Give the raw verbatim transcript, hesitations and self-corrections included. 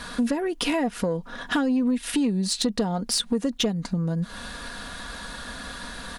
Very careful how you refuse to dance with a gentleman.